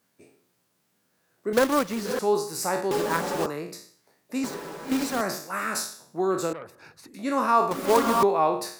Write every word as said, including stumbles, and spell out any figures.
Remember what Jesus told his disciples in Acts one eight? These, these are his last words on earth. You know how before you go out,